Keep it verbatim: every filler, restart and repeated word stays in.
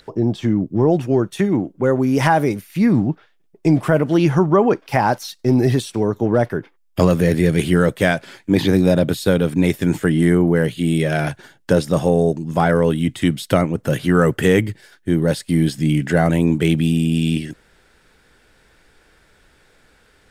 into World War Two, where we have a few incredibly heroic cats in the historical record. I love the idea of a hero cat. It makes me think of that episode of Nathan For You where he uh, does the whole viral YouTube stunt with the hero pig who rescues the drowning baby.